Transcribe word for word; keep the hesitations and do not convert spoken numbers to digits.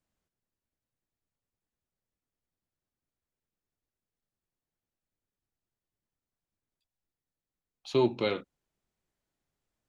Súper.